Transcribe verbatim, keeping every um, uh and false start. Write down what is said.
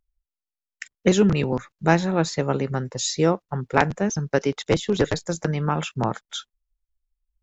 És omnívor: basa la seva alimentació en plantes, en petits peixos i restes d'animals morts.